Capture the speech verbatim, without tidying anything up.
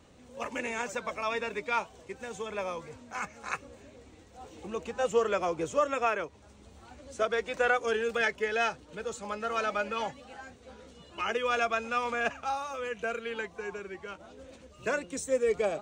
और मैंने यहाँ से पकड़ा हुआ इधर दिखा। कितने सुअर लगाओगे? तुम लोग कितना सुअर लगाओगे? सुअर लगा रहे हो सब एक ही तरफ, और भाई अकेला। मैं तो समंदर वाला बंदा हूँ, पहाड़ी वाला बंदा हूँ मैं। मैं डर नहीं लगता। इधर दिखा, डर किससे देखा है?